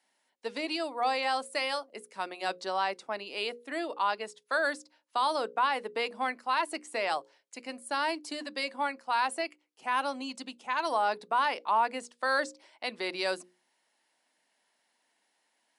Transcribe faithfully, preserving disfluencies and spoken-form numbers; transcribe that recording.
The Video Royale sale is coming up July twenty-eighth through August first, followed by the Bighorn Classic sale. To consign to the Bighorn Classic, cattle need to be cataloged by August first, and videos